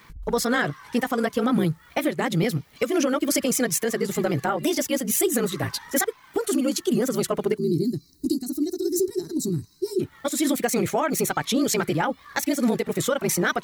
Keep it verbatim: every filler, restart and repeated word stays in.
Ô Bolsonaro, quem tá falando aqui é uma mãe. É verdade mesmo? Eu vi no jornal que você quer ensinar a distância desde o fundamental, desde as crianças de seis anos de idade. Você sabe quantos milhões de crianças vão à escola pra poder comer merenda? Porque em casa a família tá toda desempregada, Bolsonaro. E aí? Nossos filhos vão ficar sem uniforme, sem sapatinho, sem material? As crianças não vão ter professora pra ensinar, pra